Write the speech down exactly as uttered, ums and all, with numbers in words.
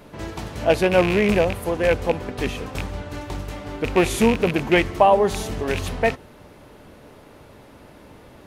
as an arena for their competition. The pursuit of the great powers for respect